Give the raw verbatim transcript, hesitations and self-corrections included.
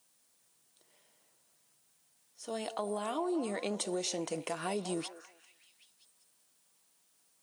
So allowing your intuition to guide you